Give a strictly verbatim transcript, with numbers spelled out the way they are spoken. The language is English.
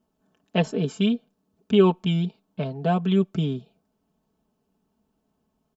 S A C P O P and W P